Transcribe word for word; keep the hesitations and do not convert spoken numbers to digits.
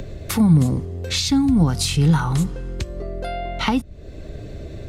父母生我劬劳，孩